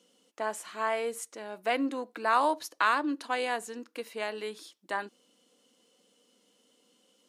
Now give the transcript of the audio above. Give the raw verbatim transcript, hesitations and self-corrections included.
Das heißt, wenn du glaubst, Abenteuer sind gefährlich, dann